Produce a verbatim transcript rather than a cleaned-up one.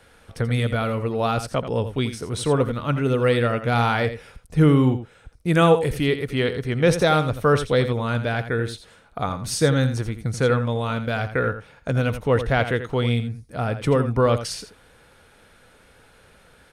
to me about over the last couple of weeks. It was sort of an under-the-radar guy who, you know, if you if you if you missed out on the first wave of linebackers, um, Simmons, if you consider him a linebacker, and then of course Patrick Queen, uh, Jordan Brooks.